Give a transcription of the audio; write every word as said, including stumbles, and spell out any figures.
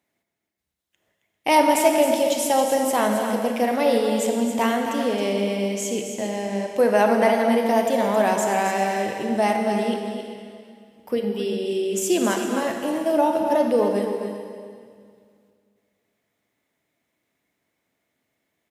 Eh, ma sai che anch'io ci stavo pensando, anche perché oramai siamo in tanti e sì, eh, poi volevamo andare in America Latina, ma ora sarà inverno lì, quindi sì, ma, ma in Europa però dove?